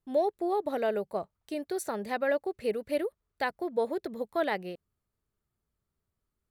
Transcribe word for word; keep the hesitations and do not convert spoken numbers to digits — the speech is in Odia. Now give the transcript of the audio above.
ମୋ ପୁଅ ଭଲଲୋକ, କିନ୍ତୁ ସନ୍ଧ୍ୟାବେଳକୁ ଫେରୁ ଫେରୁ ତାକୁ ବହୁତ ଭୋକ ଲାଗେ ।